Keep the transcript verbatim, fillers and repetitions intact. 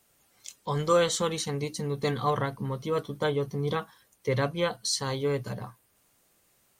Ondoez hori sentitzen duten haurrak motibatuta joaten dira terapia saioetara.